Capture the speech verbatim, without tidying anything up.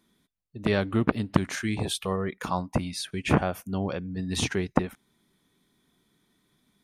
They are grouped into three historic counties which have no administrative.